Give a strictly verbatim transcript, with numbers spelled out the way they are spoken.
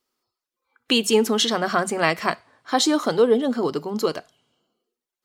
毕竟从市场的行情来看，还是有很多人认可我的工作的。